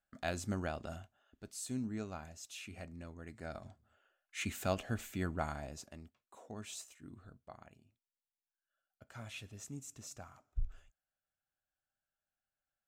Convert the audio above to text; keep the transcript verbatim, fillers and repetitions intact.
Esmeralda, but soon realized she had nowhere to go. She felt her fear rise and course through her body. Akasha, this needs to stop.